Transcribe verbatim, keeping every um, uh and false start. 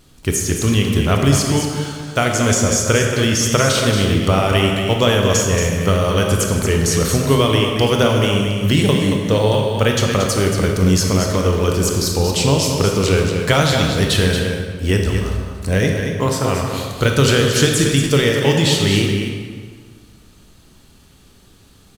Keď ste tu niekde na blízku, tak sme sa stretli, strašne milí pári, obaja vlastne v leteckom priemysle fungovali. Povedal mi výhody toho, prečo pracuje pre tú nízkonákladovú leteckú spoločnosť, pretože každý večer jedol. Hej? Pretože všetci tí, ktorí odišli